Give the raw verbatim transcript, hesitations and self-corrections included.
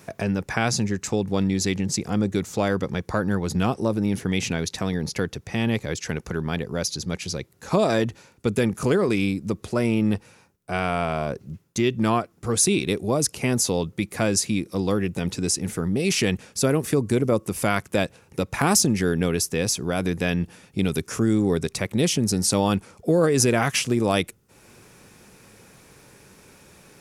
And the passenger told one news agency, "I'm a good flyer, but my partner was not loving the information I was telling her and started to panic. I was trying to put her mind at rest as much as I could." But then clearly the plane uh, did not proceed. It was canceled because he alerted them to this information. So I don't feel good about the fact that the passenger noticed this rather than, you know, the crew or the technicians and so on. Or is it actually like